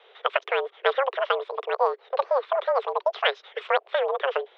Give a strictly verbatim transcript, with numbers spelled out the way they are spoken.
At such times, my helmet telephone was fitted to my ear and could hear simultaneously with each flash a slight sound in the telephone.